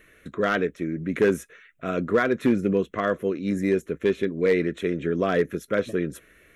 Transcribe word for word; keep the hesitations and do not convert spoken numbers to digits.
gratitude, because uh, gratitude is the most powerful, easiest, efficient way to change your life, especially in